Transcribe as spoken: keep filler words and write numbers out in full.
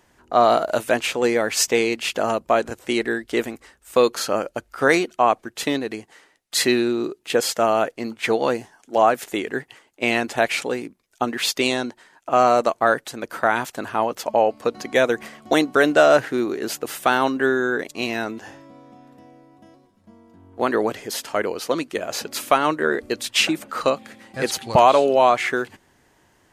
uh, eventually are staged uh, by the theater, giving folks a, a great opportunity to just uh, enjoy live theater and to actually understand uh, the art and the craft and how it's all put together. Wayne Brinda, who is the founder and I wonder what his title is. Let me guess. It's founder, it's chief cook, That's it's close. Bottle washer.